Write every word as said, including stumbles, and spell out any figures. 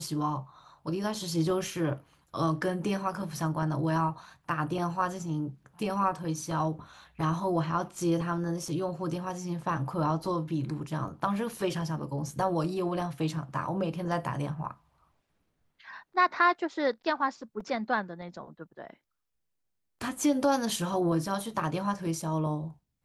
希望。我第一段实习就是呃跟电话客服相关的，我要打电话进行电话推销，然后我还要接他们的那些用户电话进行反馈，我要做笔录这样。当时非常小的公司，但我业务量非常大，我每天都在打电话。那他就是电话是不间断的那种，对不对？他间断的时候，我就要去打电话推销喽。